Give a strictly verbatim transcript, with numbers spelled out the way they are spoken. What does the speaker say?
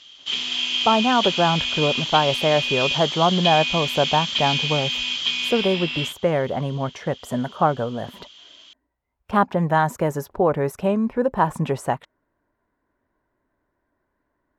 By now the ground crew at Matthias Airfield had drawn the Mariposa back down to Earth, so they would be spared any more trips in the cargo lift. Captain Vasquez's porters came through the passenger section.